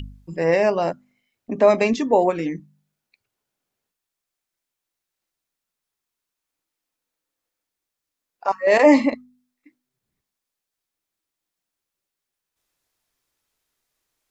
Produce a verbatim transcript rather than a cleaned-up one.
novela. Então é bem de boa ali. Ah, é?